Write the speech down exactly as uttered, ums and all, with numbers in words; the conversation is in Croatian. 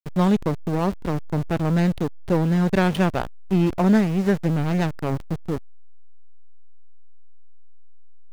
raznolikost u australskom parlamentu to ne odražava i ona je iza zemalja kao što su